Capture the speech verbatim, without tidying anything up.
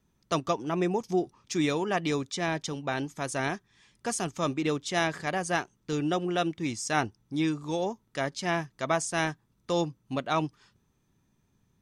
Tổng cộng năm mươi mốt vụ, chủ yếu là điều tra chống bán phá giá. Các sản phẩm bị điều tra khá đa dạng, từ nông lâm thủy sản như gỗ, cá tra, cá ba sa, tôm, mật ong.